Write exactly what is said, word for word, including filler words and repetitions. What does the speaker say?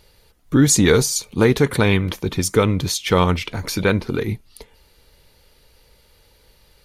Brewsius later claimed that his gun discharged accidentally.